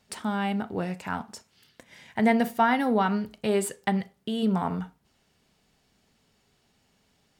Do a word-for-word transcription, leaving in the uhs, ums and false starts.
time workout. And then the final one is an E M O M.